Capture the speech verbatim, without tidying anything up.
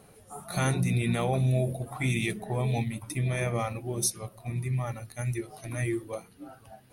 kandi ni na wo mwuka ukwiriye kuba mu mitima y'abantu bose bakunda Imana kandi bakanayubaha